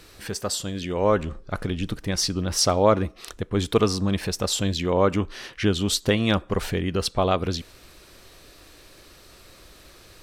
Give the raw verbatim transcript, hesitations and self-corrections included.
manifestações de ódio, acredito que tenha sido nessa ordem, depois de todas as manifestações de ódio, Jesus tenha proferido as palavras de